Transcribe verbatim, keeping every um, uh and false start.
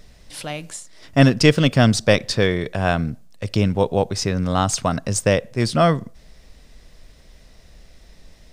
flags. And it definitely comes back to, um, again, what, what we said in the last one, is that there's no